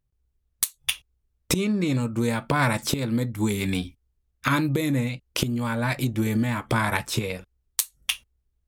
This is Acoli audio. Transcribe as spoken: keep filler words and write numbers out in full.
tin nino dwe apar acel me dweni, an bene kinywala i dwe me apar acel.